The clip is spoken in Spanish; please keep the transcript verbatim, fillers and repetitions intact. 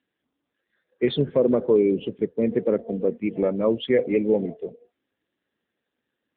Es un fármaco de uso frecuente para combatir la náusea y el vómito.